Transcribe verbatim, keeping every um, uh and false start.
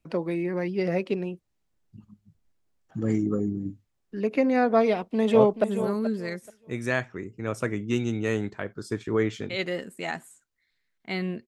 हो गई है भाई, ये है कि नहीं? वही वही वही। लेकिन यार भाई आपने जो All पहले losers. Exactly. You know, it's like a yin and yang type of situation. It is, yes. And